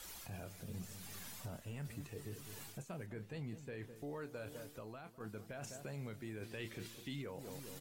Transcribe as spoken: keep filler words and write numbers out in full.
have things uh, amputated. That's not a good thing. You'd say for the, the leper, the best thing would be that they could feel